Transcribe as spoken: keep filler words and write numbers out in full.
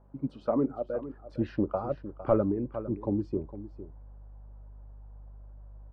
Zusammenarbeit zwischen Rat, Parlament und Kommission.